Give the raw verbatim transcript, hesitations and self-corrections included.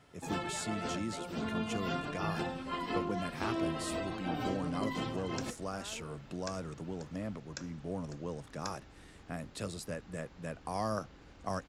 If we receive Jesus, we become children of God. But when that happens, we're being born not of the will of flesh or of blood or the will of man, but we're being born of the will of God. And it tells us that that that our our